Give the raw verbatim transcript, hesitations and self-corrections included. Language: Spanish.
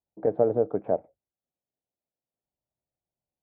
¿Qué sueles escuchar?